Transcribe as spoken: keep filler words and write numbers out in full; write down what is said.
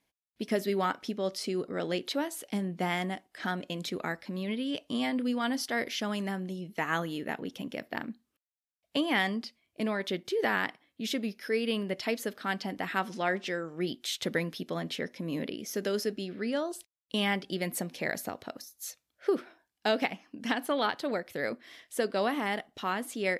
because we want people to relate to us and then come into our community, and we want to start showing them the value that we can give them. And in order to do that, you should be creating the types of content that have larger reach to bring people into your community. So those would be reels and even some carousel posts. Whew. Okay, that's a lot to work through. So go ahead, pause here,